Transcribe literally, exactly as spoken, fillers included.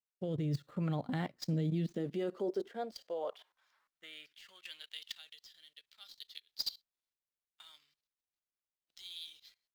for these criminal acts, and they use their vehicle to transport the children that they try to turn into prostitutes. Um, the